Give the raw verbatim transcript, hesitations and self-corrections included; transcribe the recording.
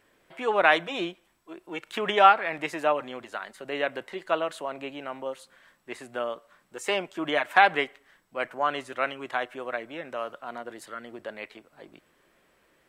I P over I B with Q D R, and this is our new design. So these are the three colors, one gigi numbers. This is the, the same Q D R fabric, but one is running with I P over I B and the other, another is running with the native I B.